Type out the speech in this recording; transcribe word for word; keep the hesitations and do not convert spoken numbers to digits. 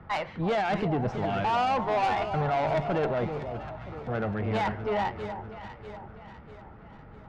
Yeah, I could do this live. Oh boy. I mean, I'll, I'll put it like right over here. Yeah, do that.